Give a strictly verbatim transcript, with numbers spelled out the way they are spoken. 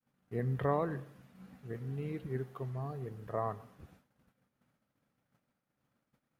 என்றாள். "வெந்நீர் இருக்குமா" என்றான்.